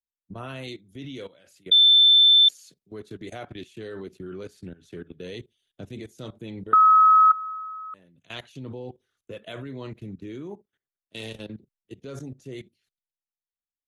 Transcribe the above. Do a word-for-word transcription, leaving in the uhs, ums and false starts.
my video S E O, which I'd be happy to share with your listeners here today. I think it's something very and actionable that everyone can do, and it doesn't take